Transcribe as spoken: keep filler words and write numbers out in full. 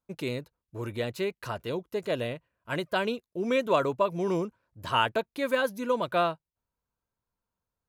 बँकेंत भुरग्याचें एक खातें उक्तें केलें आनी तांणी उमेद वाडोवपाक म्हुणून धा टक्के व्याज दिलो म्हाका.